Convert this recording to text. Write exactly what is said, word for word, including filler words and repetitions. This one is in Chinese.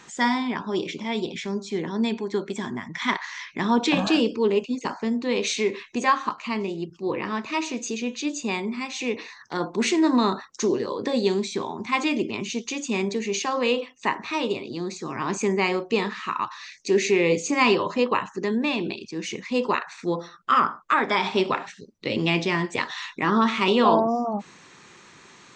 三，然后也是它的衍生剧，然后那部就比较难看。然后这这一部《雷霆小分队》是比较好看的一部，然后它是其实之前它是呃不是那么主流的英雄，它这里面是之前就是稍微反派一点的英雄，然后现在又变好，就是现在有黑寡妇的妹妹，就是黑寡妇二二代黑寡妇，对，应该这样讲。然后还有。哦，